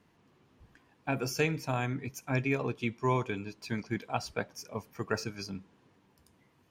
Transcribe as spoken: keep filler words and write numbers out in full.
At the same time, its ideology broadened to include aspects of progressivism.